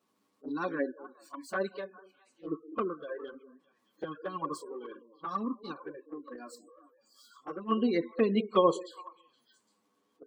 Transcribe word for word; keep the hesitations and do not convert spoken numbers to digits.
എല്ലാ കാര്യങ്ങളും സംസാരിക്കാൻ എളുപ്പമുള്ള കാര്യമാണ്, കേൾക്കാൻ വളരെ സുഖമുള്ള കാര്യം. പ്രാവർത്തിയാക്കാൻ ഏറ്റവും പ്രയാസമാണ്. അതുകൊണ്ട് എറ്റ് എനി കോസ്റ്റ്